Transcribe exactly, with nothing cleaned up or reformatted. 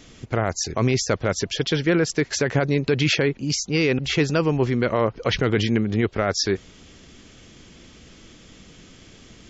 pracy, o miejsca pracy. Przecież wiele z tych zagadnień do dzisiaj istnieje. Dzisiaj znowu mówimy o ośmiogodzinnym dniu pracy.